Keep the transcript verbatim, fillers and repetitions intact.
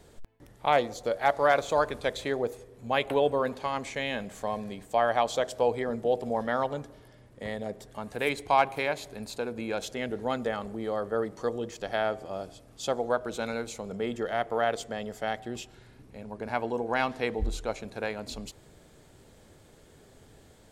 Hi, it's the Apparatus Architects here with Mike Wilbur and Tom Shand from the Firehouse Expo here in Baltimore, Maryland. And uh, on today's podcast, instead of the uh, standard rundown, we are very privileged to have uh, several representatives from the major apparatus manufacturers. And we're going to have a little roundtable discussion today on some